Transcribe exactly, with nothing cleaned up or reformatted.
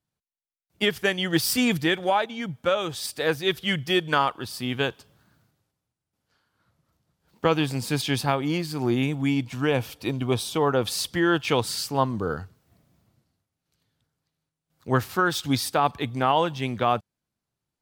If then you received it, why do you boast as if you did not receive it? Brothers and sisters, how easily we drift into a sort of spiritual slumber, where first we stop acknowledging God's